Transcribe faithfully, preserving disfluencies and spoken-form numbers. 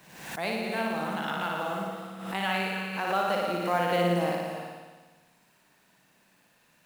right? You're not alone. I'm not alone. And I, I love that you brought it in that